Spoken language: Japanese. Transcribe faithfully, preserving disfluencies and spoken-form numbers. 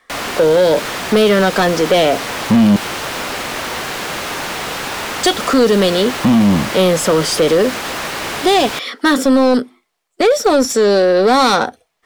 こう明瞭な感じで、うん、ちょっとクールめに演奏してる。うん、で、まあそのネルソンスは